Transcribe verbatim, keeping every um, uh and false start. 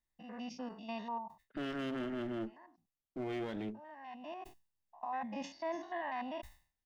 हम्म हम्म हम्म हम्म, वही वाली। और डिस्टेंस लगाएंगे